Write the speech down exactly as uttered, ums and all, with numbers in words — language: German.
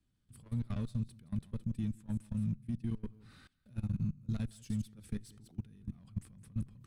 Fragen raus und beantworten die in Form von Video, ähm, Livestreams bei Facebook oder eben auch in Form von einem Podcast.